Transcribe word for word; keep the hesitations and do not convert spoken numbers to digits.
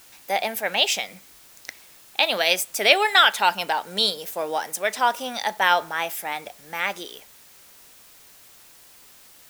the information. Anyways, today we're not talking about me for once. We're talking about my friend Maggie.